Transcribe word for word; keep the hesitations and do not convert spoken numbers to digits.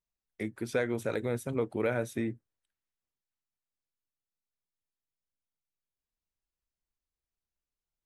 Es que, o sea, que sale con esas locuras así.